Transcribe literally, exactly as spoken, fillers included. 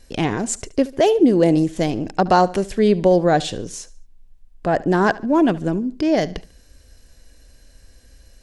asked if they knew anything about the three bulrushes, but not one of them did.